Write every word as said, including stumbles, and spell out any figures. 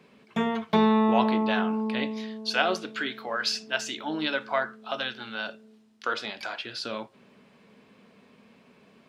walk it down, okay? So that was the pre-chorus. That's the only other part other than the first thing I taught you. So